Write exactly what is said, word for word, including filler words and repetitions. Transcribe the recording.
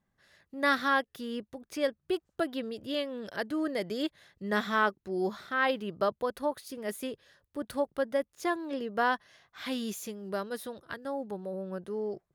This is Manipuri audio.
ꯅꯍꯥꯛꯀꯤ ꯄꯨꯛꯆꯦꯜ ꯄꯤꯛꯄꯒꯤ ꯃꯤꯠꯌꯦꯡ ꯑꯗꯨꯅꯗꯤ ꯅꯍꯥꯛꯄꯨ ꯍꯥꯏꯔꯤꯕ ꯄꯣꯠꯊꯣꯛꯁꯤꯡ ꯑꯁꯤ ꯄꯨꯊꯣꯛꯄꯗ ꯆꯪꯂꯤꯕ ꯍꯩꯁꯤꯡꯕ ꯑꯃꯁꯨꯡ ꯑꯅꯧꯕ ꯃꯑꯣꯡ ꯑꯗꯨ